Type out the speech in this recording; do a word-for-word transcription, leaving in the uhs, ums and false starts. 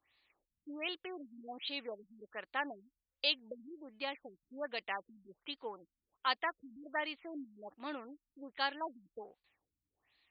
CLP रुग्णाशी व्यवहार करताना एक बहुविद्याशास्त्रीय गटाचा दृष्टिकोन आता खबरदारीचे मानक म्हणून स्वीकारला जातो.